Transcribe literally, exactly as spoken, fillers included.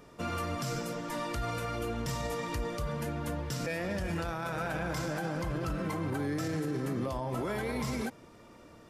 And I will always